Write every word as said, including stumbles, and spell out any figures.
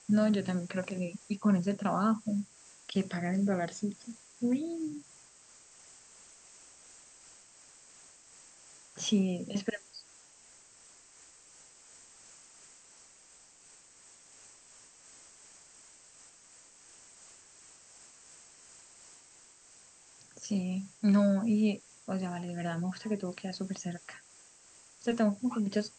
No, yo también creo que sí. Y con ese trabajo que pagan en dolarcito. Uy, sí, esperemos. Sí, no, y, o sea, vale, de verdad me gusta que todo queda súper cerca. O sea, tengo como que muchas